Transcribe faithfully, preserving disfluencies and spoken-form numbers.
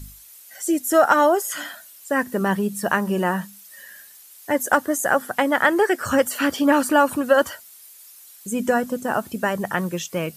»Sieht so aus«, sagte Marie zu Angela, »als ob es auf eine andere Kreuzfahrt hinauslaufen wird.« Sie deutete auf die beiden Angestellten,